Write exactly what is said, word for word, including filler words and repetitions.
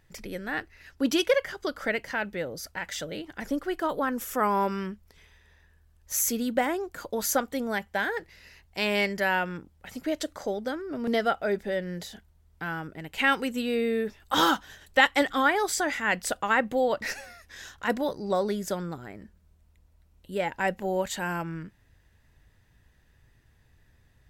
in that. We did get a couple of credit card bills, actually. I think we got one from Citibank or something like that. And um, I think we had to call them, and we never opened um, an account with you. Oh, that, and I also had, so I bought, I bought lollies online. Yeah, I bought, um,